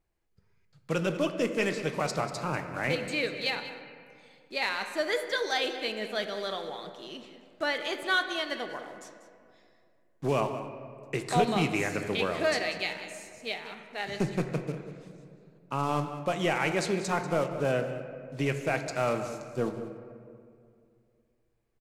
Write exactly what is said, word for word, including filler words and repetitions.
But in the book, they finish the quest on time, right? They do, yeah. Yeah, so this delay thing is like a little wonky. But it's not the end of the world. Well, it could Almost. be the end of the it world. It could, I guess. Yeah, that is true. um, but yeah, I guess we can talk about the the effect of the